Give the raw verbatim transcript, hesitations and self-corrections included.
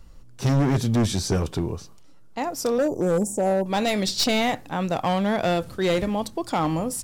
Can you introduce yourself to us? Absolutely. So my name is Chant. I'm the owner of Creative Multiple Commas.